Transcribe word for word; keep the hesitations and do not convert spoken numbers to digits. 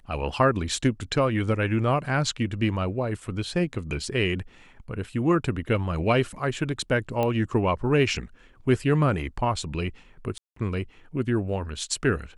I will hardly stoop to tell you that I do not ask you to be my wife for the sake of this aid, but if you were to become my wife, I should expect all your cooperation, with your money, possibly, but certainly with your warmest spirit.